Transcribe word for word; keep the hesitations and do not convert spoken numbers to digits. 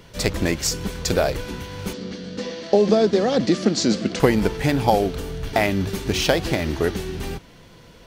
techniques today. Although there are differences between the penhold and the shake hand grip,